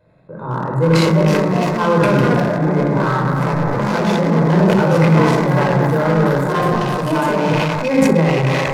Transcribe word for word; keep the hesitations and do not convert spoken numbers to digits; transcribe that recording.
uh, addiction, how would you affect the other conditions that are observed in society here today?